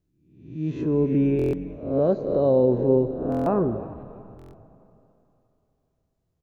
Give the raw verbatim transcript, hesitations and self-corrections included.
He should be lost of time.